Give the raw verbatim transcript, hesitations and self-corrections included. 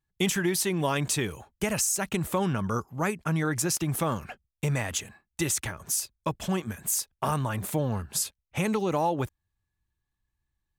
Introducing Line two. Get a second phone number right on your existing phone. Imagine discounts, appointments, online forms. Handle it all with